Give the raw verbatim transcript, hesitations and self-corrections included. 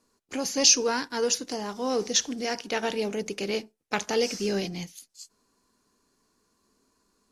Prozesua adostuta dago hauteskundeak iragarri aurretik ere, Partalek dioenez.